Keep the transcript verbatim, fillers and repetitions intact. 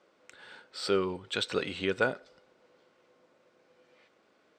So just to let you hear that.